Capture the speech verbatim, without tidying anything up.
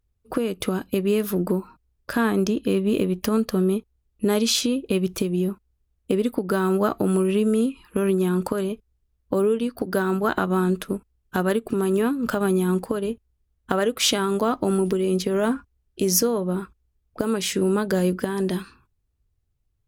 kwetwa ebyevugo kandi ebi ebitontome narishi ebitebyo ebirikugambwa omu rurimi rw'Orunyankore oruri kugambwa abantu abarikumanywa nk'Abanyankore abarikushangwa omu burengyerwa izooba bw'amashuuma ga Uganda.